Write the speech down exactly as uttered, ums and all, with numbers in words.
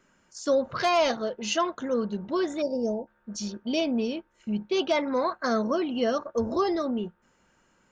Son frère Jean-Claude Bozérian, dit l'Aîné, fut également un relieur renommé.